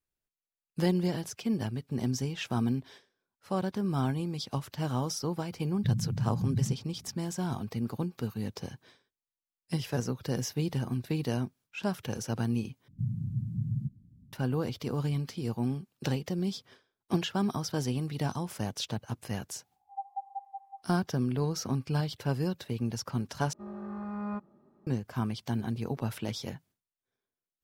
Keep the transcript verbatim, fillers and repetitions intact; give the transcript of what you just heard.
Wenn wir als Kinder mitten im See schwammen, forderte Marnie mich oft heraus, so weit hinunterzutauchen, bis ich nichts mehr sah und den Grund berührte. Ich versuchte es wieder und wieder, schaffte es aber nie. Verlor ich die Orientierung, drehte mich und schwamm aus Versehen wieder aufwärts statt abwärts. Atemlos und leicht verwirrt wegen des Kontrasts kam ich dann an die Oberfläche.